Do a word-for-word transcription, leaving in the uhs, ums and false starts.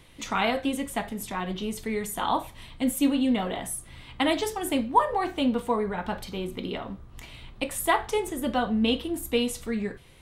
Try out these acceptance strategies for yourself and see what you notice. And I just want to say one more thing before we wrap up today's video. Acceptance is about making space for your